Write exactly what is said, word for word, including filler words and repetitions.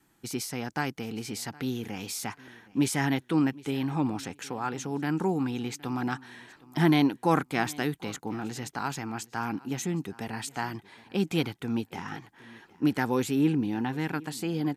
ja taiteellisissa piireissä, missä hänet tunnettiin homoseksuaalisuuden ruumiillistomana, hänen korkeasta yhteiskunnallisesta asemastaan ja syntyperästään ei tiedetty mitään, mitä voisi ilmiönä verrata siihen, että